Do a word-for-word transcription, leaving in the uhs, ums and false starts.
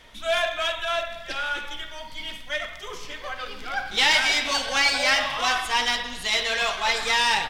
Il y a du bon royal, trois salles à douzaine, le royal.